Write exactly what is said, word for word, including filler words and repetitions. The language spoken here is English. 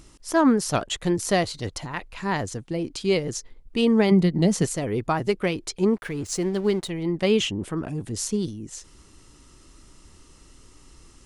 Some such concerted attack has, of late years, been rendered necessary by the great increase in the winter invasion from overseas.